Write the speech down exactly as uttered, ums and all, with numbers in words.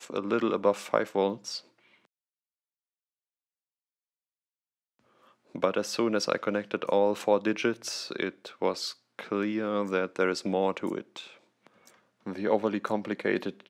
a little above five volts. But as soon as I connected all four digits, it was clear that there is more to it. The overly complicated